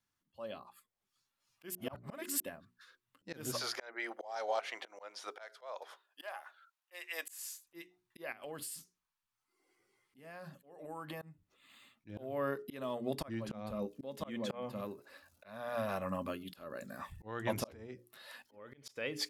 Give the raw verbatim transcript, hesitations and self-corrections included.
playoff. This yep. makes them. Yeah, this, this is going to be why Washington wins the Pac twelve. Yeah, it, it's it, yeah, or yeah, or Oregon, yeah. or you know, we'll talk Utah. about Utah. We'll talk Utah. about Utah. Uh, I don't know about Utah right now. Oregon State. Oregon State's